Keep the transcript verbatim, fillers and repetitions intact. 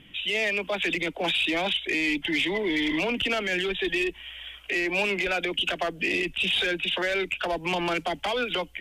Tiens, nous pensons de conscience et toujours et monde qui n'a melio c'est des et monde qui là qui capable petit seul petit frère qui capable maman papa donc